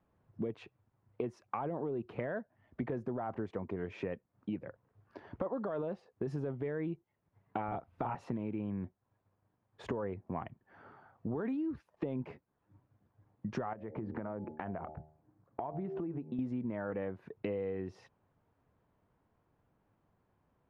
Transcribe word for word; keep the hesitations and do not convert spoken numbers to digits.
which it's I don't really care because the Raptors don't give a shit either. But regardless, this is a very uh, fascinating storyline. Where do you think Dragic is going to end up? Obviously, the easy narrative is